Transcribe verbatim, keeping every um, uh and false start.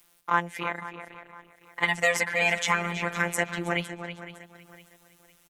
on fear. And if there's a creative challenge or concept you want to